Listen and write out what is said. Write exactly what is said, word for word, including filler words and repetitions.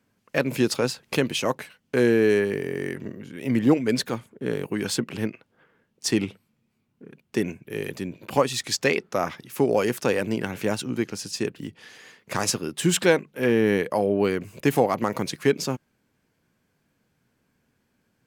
atten fireogtres, kæmpe chok. Øh, en million mennesker øh, ryger simpelthen til den, øh, den preussiske stat, der i få år efter i atten enoghalvfjerds udvikler sig til at blive kejserriget Tyskland, øh, og øh, det får ret mange konsekvenser.